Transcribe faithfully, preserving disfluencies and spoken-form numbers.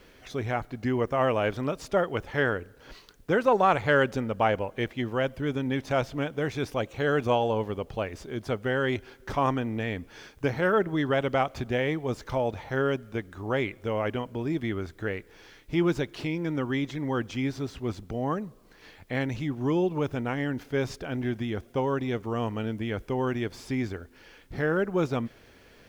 actually have to do with our lives. And let's start with Herod. There's a lot of Herods in the Bible. If you've read through the New Testament, there's just like Herods all over the place. It's a very common name. The Herod we read about today was called Herod the Great, though I don't believe he was great. He was a king in the region where Jesus was born, and he ruled with an iron fist under the authority of Rome and in the authority of Caesar. Herod was a